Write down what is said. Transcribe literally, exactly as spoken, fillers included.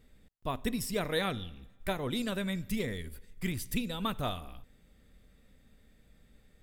Patricia Real, Carolina de Mentiev, Cristina Mata.